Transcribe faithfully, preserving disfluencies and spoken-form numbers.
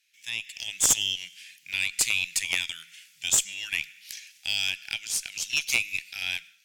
think on Psalm nineteen together this morning. Uh, I was I was looking uh,